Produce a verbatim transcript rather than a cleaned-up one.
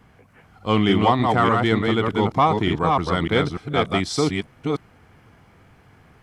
Only one Caribbean political party represented at the Soviet